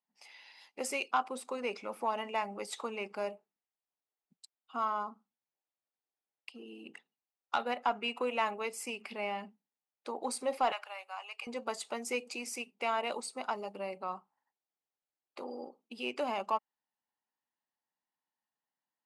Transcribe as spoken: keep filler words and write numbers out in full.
जैसे आप उसको ही देख लो फॉरेन लैंग्वेज को लेकर। हाँ, कि अगर अभी कोई लैंग्वेज सीख रहे हैं तो उसमें फर्क रहेगा, लेकिन जो बचपन से एक चीज सीखते आ रहे हैं उसमें अलग रहेगा। तो ये तो है।